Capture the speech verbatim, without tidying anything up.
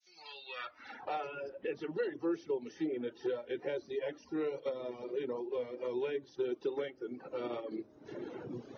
Uh, it's a very versatile machine. It, uh, it has the extra, uh, you know, uh, uh, legs to, to lengthen. Um,